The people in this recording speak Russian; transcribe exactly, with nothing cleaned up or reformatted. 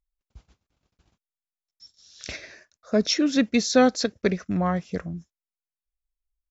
хочу записаться к парикмахеру